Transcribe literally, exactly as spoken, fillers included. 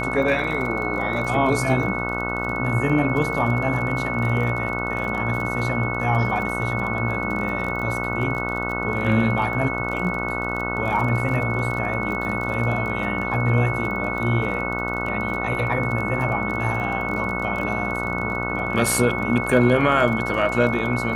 كده يعني وعملت اه البوست ده. فعلا نزلنا البوست وعملنا لها منشن ان هي كانت معانا في السيشن وبتاع، وبعد السيشن عملنا التاسك دي مهم. وبعتنا لها اللينك وعملت لنا البوست عادي، وكانت طيبه قوي يعني. لحد دلوقتي بيبقى في يعني اي حاجه بتنزلها بعمل لها لاف، بعمل لها سبورت، بعمل لها بس كومنت. بتكلمها بتبعت لها دي امز